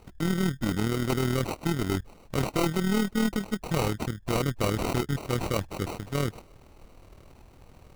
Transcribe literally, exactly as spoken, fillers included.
We were feeling a little less stimuli, as though the movement of the clouds had brought about a certain such access of light.